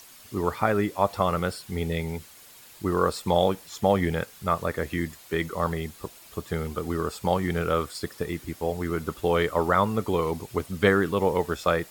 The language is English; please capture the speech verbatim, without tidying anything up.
we were highly autonomous, meaning we were a small small unit, not like a huge, big army p- platoon, but we were a small unit of six to eight people. We would deploy around the globe with very little oversight